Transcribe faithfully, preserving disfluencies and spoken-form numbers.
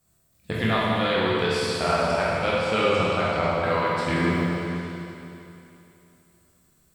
If you're not familiar with this uh, type of episode, sometimes I will go into